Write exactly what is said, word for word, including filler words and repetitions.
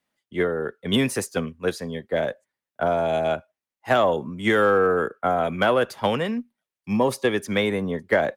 Your immune system lives in your gut. Uh, hell, your uh, melatonin, most of it's made in your gut.